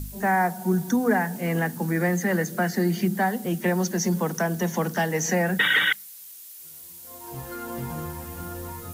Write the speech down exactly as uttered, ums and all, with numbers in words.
cultura en la convivencia del espacio digital y creemos que es importante fortalecer